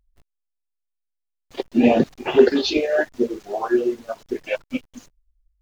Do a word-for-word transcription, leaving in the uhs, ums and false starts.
Yeah, the Christianity was really not together.